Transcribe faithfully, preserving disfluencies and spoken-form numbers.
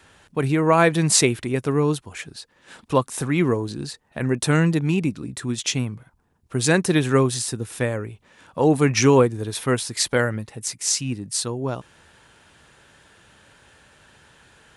But he arrived in safety at the rose-bushes, plucked three roses, and returned immediately to his chamber, presented his roses to the fairy, overjoyed that his first experiment had succeeded so well.